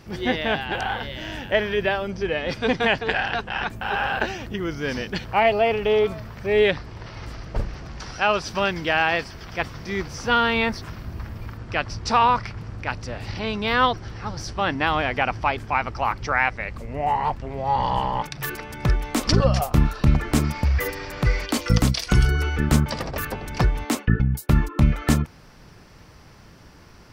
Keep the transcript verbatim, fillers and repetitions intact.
Yeah, yeah. Edited that one today. He was in it. Alright, later, dude. See ya. That was fun, guys. Got to do the science, got to talk, got to hang out. That was fun. Now I gotta fight five o'clock traffic. Womp womp. Ugh.